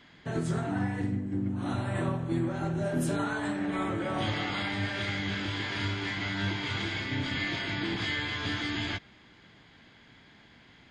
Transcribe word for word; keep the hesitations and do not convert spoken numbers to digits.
I hope you had the time of your life.